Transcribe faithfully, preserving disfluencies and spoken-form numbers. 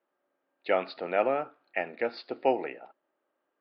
Johnstonella angustifolia.